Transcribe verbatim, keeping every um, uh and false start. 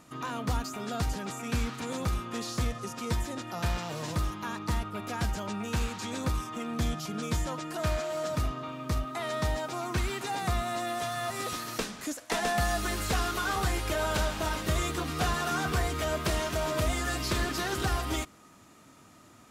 I watch the love turn see-through. This shit is getting old. I act like I don't need you, and you treat me so cold every day. Cause every time I wake up, I think about our breakup and the way that you just left me.